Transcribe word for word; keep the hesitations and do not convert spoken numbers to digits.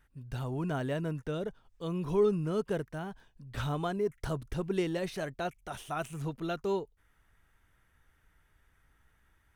धावून आल्यानंतर अंघोळ न करता घामाने थबथबलेल्या शर्टात तसाच झोपला तो.